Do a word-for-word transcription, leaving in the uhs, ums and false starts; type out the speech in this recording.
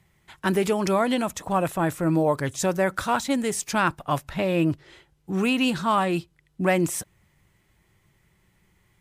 and they don't earn enough to qualify for a mortgage. So they're caught in this trap of paying really high rents.